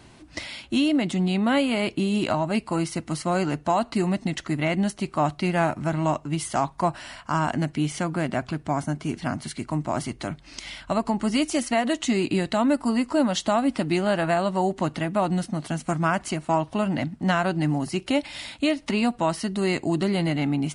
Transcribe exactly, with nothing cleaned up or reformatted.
I među njima je i ovaj koji se po svojoj lepoti i umetničkoj vrednosti kotira vrlo visoko, a napisao ga je dakle poznati francuski kompozitor. Ova kompozicija svedoči i o tome koliko je maštovita bila Ravelova upotreba, odnosno transformacija folklorne narodne muzike, jer trio posjeduje udaljene reminiscencije